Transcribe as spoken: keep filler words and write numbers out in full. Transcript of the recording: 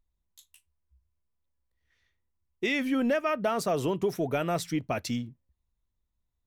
If you never dance Azonto for Ghana street party,